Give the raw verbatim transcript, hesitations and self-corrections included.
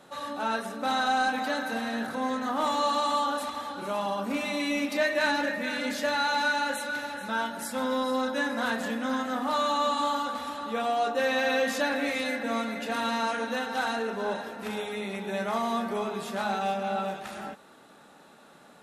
از برکت خونهاست راهی که در پیش است، مقصود مجنون ها یاد شهیدان کرده قلب و دیده را گلشن.